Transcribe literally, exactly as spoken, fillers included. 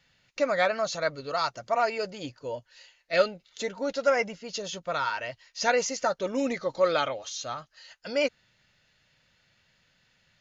che magari non sarebbe durata. Però io dico, è un circuito dove è difficile superare. Saresti stato l'unico con la rossa. A me